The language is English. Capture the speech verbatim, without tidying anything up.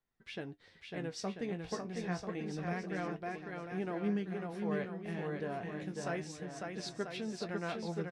And if something important is happening in the background, background, you know, we make you know for it and uh, concise, concise descriptions that are not over